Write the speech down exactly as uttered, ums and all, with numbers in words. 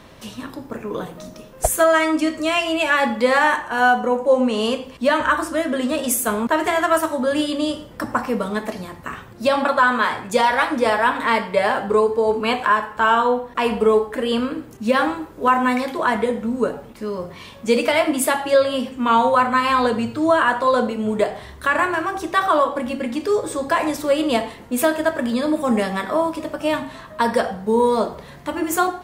Kayaknya aku perlu lagi deh. Selanjutnya ini ada uh, brow pomade yang aku sebenarnya belinya iseng, tapi ternyata pas aku beli ini kepake banget ternyata. Yang pertama, jarang-jarang ada brow pomade atau eyebrow cream yang warnanya tuh ada dua. Tuh. Jadi kalian bisa pilih mau warna yang lebih tua atau lebih muda. Karena memang kita kalau pergi-pergi tuh suka nyesuaiin ya. Misal kita perginya tuh mau kondangan, oh kita pakai yang agak bold. Tapi misal